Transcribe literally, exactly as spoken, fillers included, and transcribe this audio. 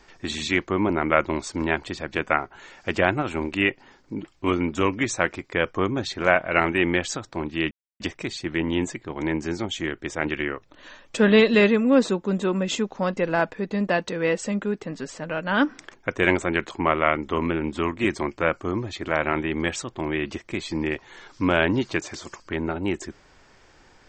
Jiji Puma Namladong Smyamchi Shabjatan, a Jana Jungi, Unzogi Sakika Puma Shila, Randi Mersak Tongi, Jiki Vininzik, Nenzon Pisanjrio. Truly, Lerimgo Sukunzo Meshu Conte la Putin that way, Sangu Tenzu Sanrana. A Terang Sanjur Tumala, Domil Zorgi, Zonta, Puma Shila, Randi Mersak Tongi, Jiki, Mani Jets Nani.